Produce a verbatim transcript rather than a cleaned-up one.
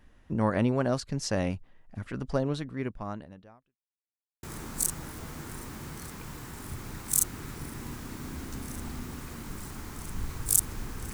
nor anyone else can say, after the plan was agreed upon and adopted.